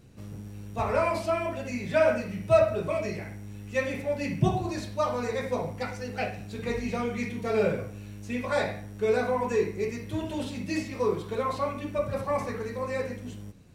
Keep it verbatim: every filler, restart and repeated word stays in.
par l'ensemble des jeunes et du peuple vendéen, qui avaient fondé beaucoup d'espoir dans les réformes, car c'est vrai, ce qu'a dit Jean-Hugues tout à l'heure, c'est vrai que la Vendée était tout aussi désireuse que l'ensemble du peuple français, que les Vendéens étaient tous